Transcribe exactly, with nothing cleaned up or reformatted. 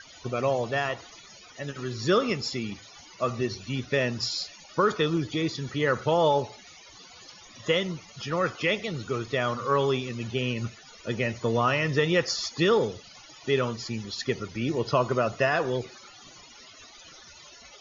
about all of that and the resiliency of this defense. First, they lose Jason Pierre-Paul. Then Janoris Jenkins goes down early in the game against the Lions, and yet still they don't seem to skip a beat. We'll talk about that. We'll